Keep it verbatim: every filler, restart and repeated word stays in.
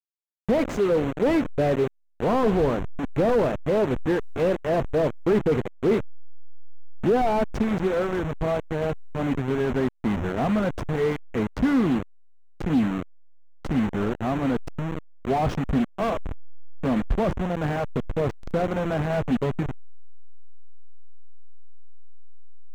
Takes it away, batting. Longhorn, go ahead with your N F L free pick of the week. Yeah, I teased it earlier in the podcast, funny because it is a teaser. I'm going to take a two-team teaser. I'm going to tease Washington up from plus one and a half to plus seven and a half in both these